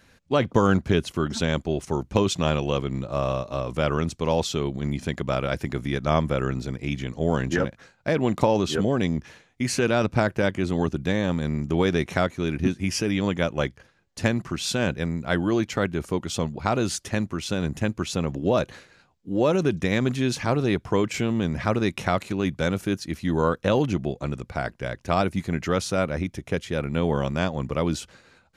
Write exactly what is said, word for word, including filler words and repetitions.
Like burn pits, for example, for post nine eleven uh, uh, veterans, but also when you think about it, I think of Vietnam veterans and Agent Orange. Yep. And I had one call this yep. morning. He said, ah, the PACT Act isn't worth a damn, and the way they calculated his, he said he only got like ten percent, and I really tried to focus on how does ten percent and ten percent of what? What are the damages? How do they approach them, and how do they calculate benefits if you are eligible under the PACT Act? Todd, if you can address that. I hate to catch you out of nowhere on that one, but I was